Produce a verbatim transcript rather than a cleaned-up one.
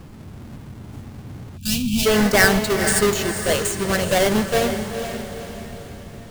I'm heading down to the sushi place. You want to get anything?